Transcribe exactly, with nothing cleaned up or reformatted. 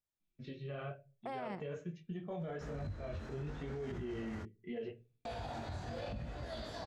a gente já, já É, ter esse tipo de conversa, né? Eu acho positivo e, e a gente